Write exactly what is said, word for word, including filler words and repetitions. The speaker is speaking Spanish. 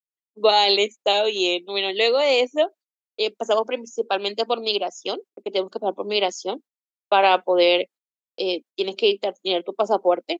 Vale, está bien. Bueno, luego de eso, eh, pasamos principalmente por migración, porque tenemos que pasar por migración para poder, eh, tienes que ir a tener tu pasaporte.